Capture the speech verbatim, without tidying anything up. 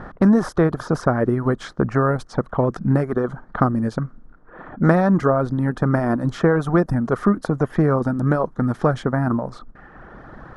In this state of society, which the jurists have called negative communism, man draws near to man and shares with him the fruits of the field and the milk and the flesh of animals.